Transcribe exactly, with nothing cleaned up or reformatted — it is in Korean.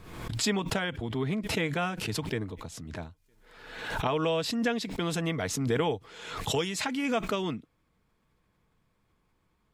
잊지 못할 보도 행태가 계속되는 것 같습니다. 아울러 신장식 변호사님 말씀대로 거의 사기에 가까운